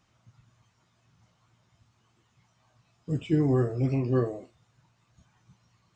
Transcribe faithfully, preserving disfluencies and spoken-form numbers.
But you were a little girl.